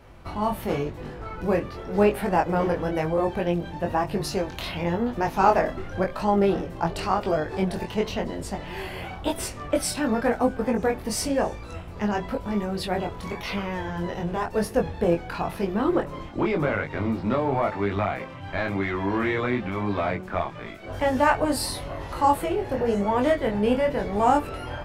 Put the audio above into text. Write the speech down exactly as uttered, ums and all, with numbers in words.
Coffee would wait for that moment when they were opening the vacuum sealed can. My father would call me, a toddler, into the kitchen and say, it's it's time, we're gonna oh, we're gonna break the seal. And I'd put my nose right up to the can, and that was the big coffee moment. We Americans know what we like, and we really do like coffee. And that was coffee that we wanted and needed and loved.